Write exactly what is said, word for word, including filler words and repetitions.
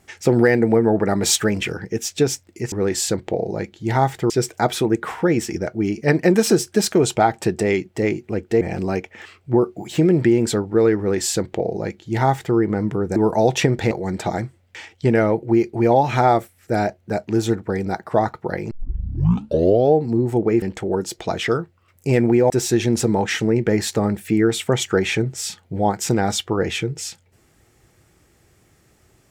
some random women or when I'm a stranger. It's just, it's really simple. Like you have to, just absolutely crazy that we, and, and this is, this goes back to date, date, like date, man, like we're, human beings are really, really simple. Like you have to remember that we're all chimpanzees at one time. You know, we, we all have that, that lizard brain, that croc brain. We all move away and towards pleasure. And we all make decisions emotionally based on fears, frustrations, wants, and aspirations.